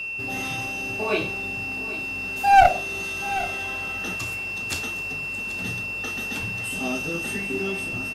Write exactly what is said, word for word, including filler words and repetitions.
Oi. Oi. Father, freedom.